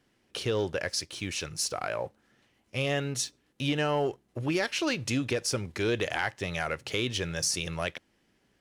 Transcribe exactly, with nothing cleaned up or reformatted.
killed execution style. And, you know, we actually do get some good acting out of Cage in this scene. Like,